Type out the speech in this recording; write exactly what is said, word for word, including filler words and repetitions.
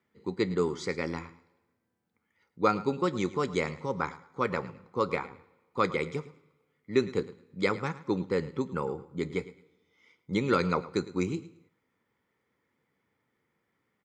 của kinh đồ Sagala. Hoàng cung có nhiều kho vàng, kho bạc, kho đồng, kho gạo, kho vải dốc, lương thực, giáo bát, cung tên, thuốc nổ, vân vân. Những loại ngọc cực quý